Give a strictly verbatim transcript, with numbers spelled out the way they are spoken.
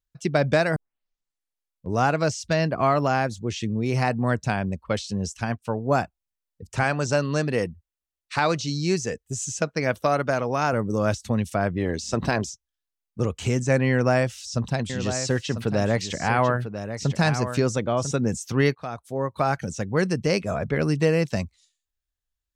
To you by Better. A lot of us spend our lives wishing we had more time. The question is, time for what? If time was unlimited, how would you use it? This is something I've thought about a lot over the last twenty-five years. Sometimes little kids enter your life. Sometimes you're just searching for that extra hour. Sometimes it feels like all of a sudden it's three o'clock, four o'clock, and it's like, where'd the day go? I barely did anything.